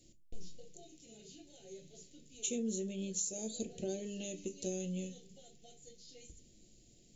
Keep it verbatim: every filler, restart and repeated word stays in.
чем заменить сахар правильное питание